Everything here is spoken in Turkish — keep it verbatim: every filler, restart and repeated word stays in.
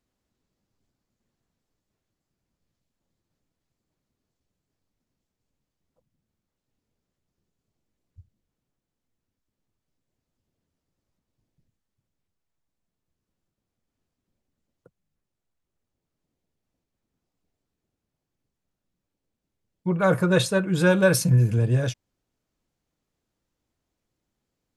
Burada arkadaşlar üzerler seni dediler ya.